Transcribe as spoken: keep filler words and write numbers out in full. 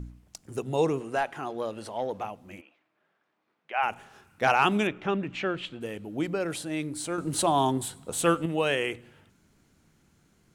the motive of that kind of love is all about me. God, God, I'm going to come to church today, but we better sing certain songs a certain way